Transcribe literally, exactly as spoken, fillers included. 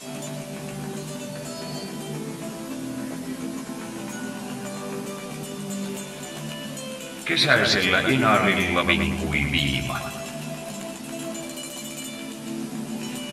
Kesäisellä Inarilla vinkui viima.